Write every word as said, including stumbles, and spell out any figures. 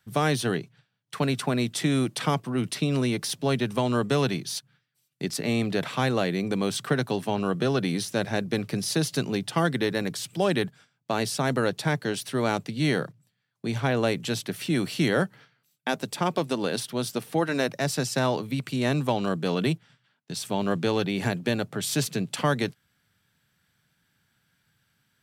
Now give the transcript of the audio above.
Advisory, twenty twenty-two Top Routinely Exploited Vulnerabilities. It's aimed at highlighting the most critical vulnerabilities that had been consistently targeted and exploited by cyber attackers throughout the year. We highlight just a few here. At the top of the list was the Fortinet S S L V P N vulnerability. This vulnerability had been a persistent target